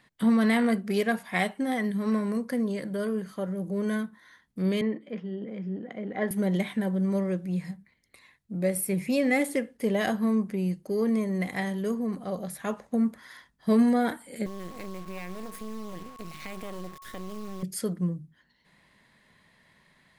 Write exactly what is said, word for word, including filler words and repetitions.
هما نعمة كبيرة في حياتنا إن هما ممكن يقدروا يخرجونا من ال ال الأزمة اللي احنا بنمر بيها. بس في ناس ابتلاءهم بيكون إن أهلهم أو أصحابهم هما ال- اللي بيعملوا فيهم الحاجة اللي بتخليهم يتصدموا.